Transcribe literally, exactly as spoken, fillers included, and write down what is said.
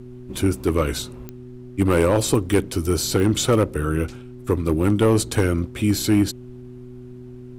Bluetooth device. You may also get to this same setup area from the Windows ten P C